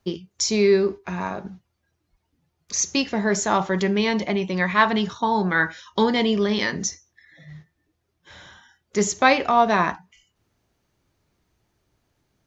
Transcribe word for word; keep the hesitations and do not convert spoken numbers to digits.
to um, speak for herself or demand anything or have any home or own any land. Despite all that,